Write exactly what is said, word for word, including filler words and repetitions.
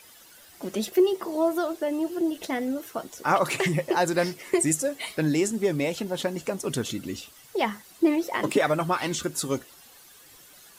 Gut, ich bin die Große und bei mir wurden die Kleinen bevorzugt. Ah, okay. Also dann, siehst du, dann lesen wir Märchen wahrscheinlich ganz unterschiedlich. Ja, nehme ich an. Okay, aber nochmal einen Schritt zurück.